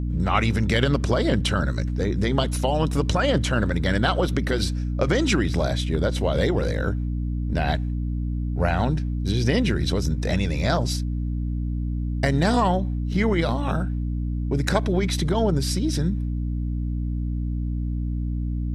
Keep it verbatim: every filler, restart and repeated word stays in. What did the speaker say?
not even get in the play-in tournament. They they might fall into the play-in tournament again, and that was because of injuries last year. That's why they were there in that round. It was just injuries. It wasn't anything else. And now, here we are, with a couple weeks to go in the season.